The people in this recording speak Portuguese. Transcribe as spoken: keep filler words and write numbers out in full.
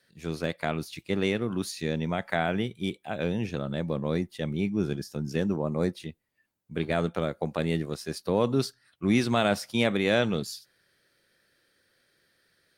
José Carlos Tiqueleiro, Luciane Macali e a Ângela, né? Boa noite, amigos. Eles estão dizendo boa noite. Obrigado pela companhia de vocês todos. Luiz Marasquim Abrianos.